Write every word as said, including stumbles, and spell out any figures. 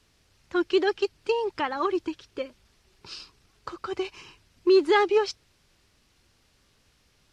時々ティーンから降りてきて、ここで水浴びをして